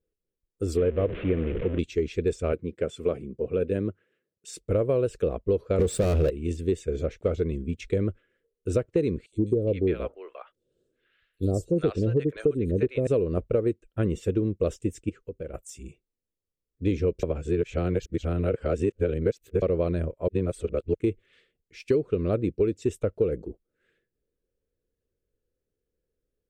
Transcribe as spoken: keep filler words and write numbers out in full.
Zleva příjemný obličej šedesátníka s vlahým pohledem, zprava lesklá plocha rozsáhlé jizvy se zaškvařeným víčkem, za kterým chyběla bulva. Následek nehody, který nedokázalo napravit ani sedm plastických operací. Když ho přavazil šáneř Biřánar chází telimest separovaného Audi na sodlatluky, šťouchl mladý policista kolegu.